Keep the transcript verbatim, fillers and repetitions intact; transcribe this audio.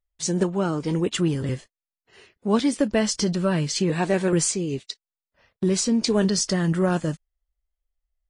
and the world in which we live. What is the best advice you have ever received? Listen to understand rather